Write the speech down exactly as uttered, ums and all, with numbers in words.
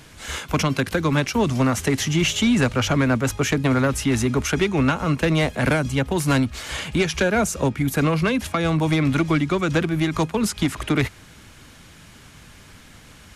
Początek tego meczu o dwunasta trzydzieści. Zapraszamy na bezpośrednią relację z jego przebiegu na antenie Radia Poznań. Jeszcze raz o piłce nożnej. Trwają bowiem drugoligowe derby Wielkopolski, w których